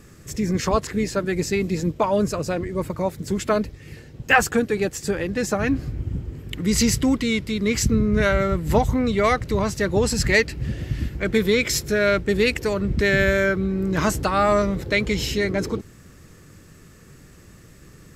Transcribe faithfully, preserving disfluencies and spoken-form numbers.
Diesen Short Squeeze haben wir gesehen, diesen Bounce aus einem überverkauften Zustand. Das könnte jetzt zu Ende sein. Wie siehst du die, die nächsten äh, Wochen, Jörg? Du hast ja großes Geld äh, bewegst, äh, bewegt und äh, hast da, denke ich, ganz gut